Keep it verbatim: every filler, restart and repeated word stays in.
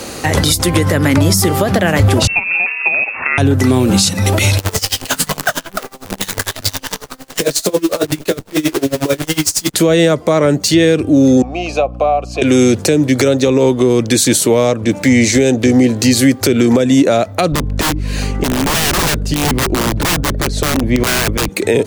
di studio Tamani sur votre radio. Allô de Maonisha Liberi. Personnes handicapées au Mali, citoyens à part entière ou mis à part, c'est le thème du grand dialogue de ce soir. Depuis juin deux mille dix-huit, le Mali a adopté une loi relative aux droits des personnes vivant avec un